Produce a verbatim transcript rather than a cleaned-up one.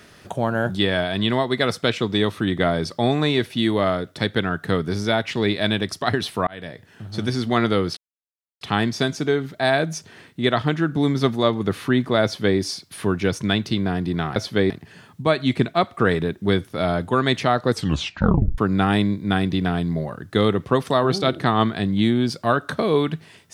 corner. Yeah, and you know what? We got a special deal for you guys. Only if you uh, type in our code. This is actually, and it expires Friday. Mm-hmm. So this is one of those time-sensitive ads. You get one hundred Blooms of Love with a free glass vase for just nineteen ninety-nine. But you can upgrade it with uh, gourmet chocolates for nine ninety-nine more. Go to proflowers dot com and use our code